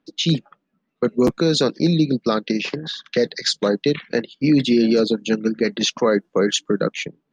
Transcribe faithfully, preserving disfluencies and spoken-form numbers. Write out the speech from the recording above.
cheap, but workers on illegal plantations get exploited and huge areas of jungle get destroyed for its production.